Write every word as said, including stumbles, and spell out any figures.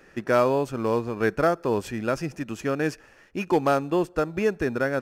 Los retratos y las instituciones y comandos también tendrán